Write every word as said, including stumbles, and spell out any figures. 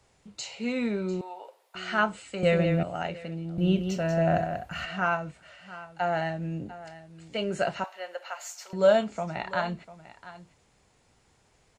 to have fear in your life, and you need to have um, things that have happened in the past to learn from it. And